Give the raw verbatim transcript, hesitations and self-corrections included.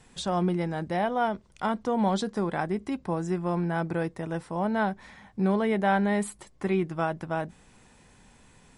vaša omiljena dela, a to možete uraditi pozivom na broj telefona nula jedanaest tri dva dva